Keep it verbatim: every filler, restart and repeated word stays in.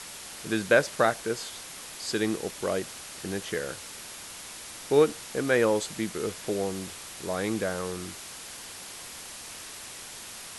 It is best practiced sitting upright in a chair, but it may also be performed lying down